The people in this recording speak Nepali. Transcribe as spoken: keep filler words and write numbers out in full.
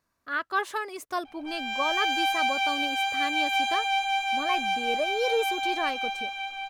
आकर्षण स्थल पुग्ने गलत दिशा बताउने स्थानीयसित मलाई धेरै रिस उठिरहेको थियो।